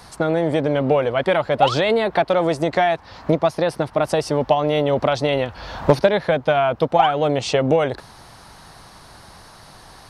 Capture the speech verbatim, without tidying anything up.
основными видами боли. Во-первых, это жжение, которое возникает непосредственно в процессе выполнения упражнения. Во-вторых, это тупая ломящая боль.